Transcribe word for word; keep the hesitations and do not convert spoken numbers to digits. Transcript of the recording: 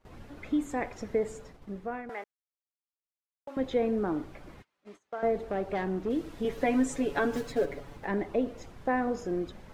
peace activist, environmental, former Jain monk. Inspired by Gandhi, he famously undertook an eight thousand